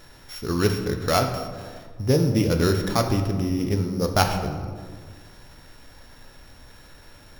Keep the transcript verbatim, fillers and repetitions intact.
aristocrats, then the others copy to me in the fashion.